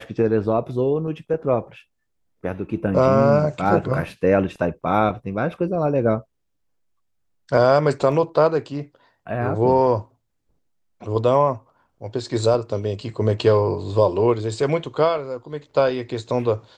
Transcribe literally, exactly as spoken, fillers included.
de Teresópolis ou no de Petrópolis, perto do Quitandinho, Ah, que pá, do legal. Castelo de Itaipava, tem várias coisas lá legal. Ah, mas tá anotado aqui. Eu É, pô. vou, eu vou dar uma, uma pesquisada também aqui, como é que é os valores. Esse é muito caro, né? Como é que tá aí a questão da,